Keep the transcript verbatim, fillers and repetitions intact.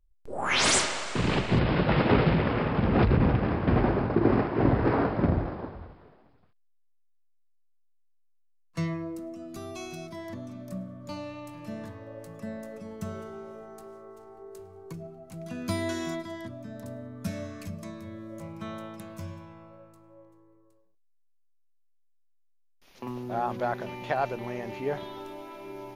I'm back on the cabin land here.